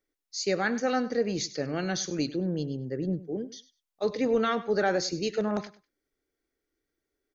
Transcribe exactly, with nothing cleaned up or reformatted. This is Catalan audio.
Si abans de l'entrevista no han assolit un mínim de vint punts, el tribunal podrà decidir que no la fan.